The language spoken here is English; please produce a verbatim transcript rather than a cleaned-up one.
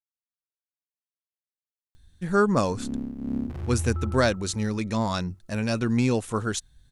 Her most was that the bread was nearly gone and another meal for her